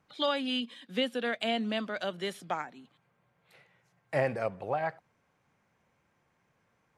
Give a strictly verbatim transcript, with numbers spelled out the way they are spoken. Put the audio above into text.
employee, visitor, and member of this body. And a black